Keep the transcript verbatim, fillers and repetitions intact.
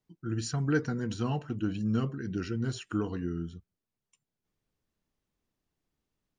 lui semblait un exemple de vie noble et de jeunesse glorieuse.